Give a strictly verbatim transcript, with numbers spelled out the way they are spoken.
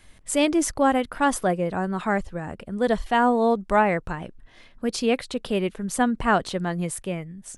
Sandy squatted cross-legged on the hearth-rug and lit a foul old briar pipe, which he extricated from some pouch among his skins.